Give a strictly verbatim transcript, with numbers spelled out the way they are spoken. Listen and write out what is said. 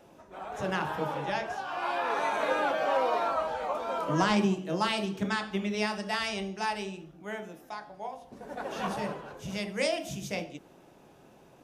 That's enough, Football Jokes. A lady, a lady come up to me the other day and bloody, wherever the fuck it was, she said, she said, Red, she said,